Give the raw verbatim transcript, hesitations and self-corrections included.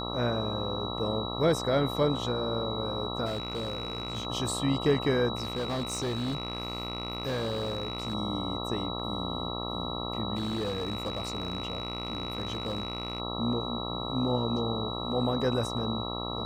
Euh, donc, ouais, c'est quand même fun. Je, euh, t'as, t'as, je suis quelques différentes séries euh, qui, tu sais, ils, ils publient euh, une fois par semaine, genre. Puis, fait que j'ai comme mon, mon, mon, mon manga de la semaine.